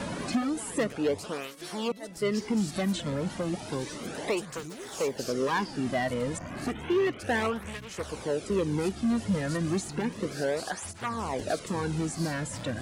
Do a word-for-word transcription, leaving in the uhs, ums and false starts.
To Scipione, he had been conventionally faithful, faithful, faithful to the lackey, that is, but he had found difficulty in making of him and respect of her a spy upon his master.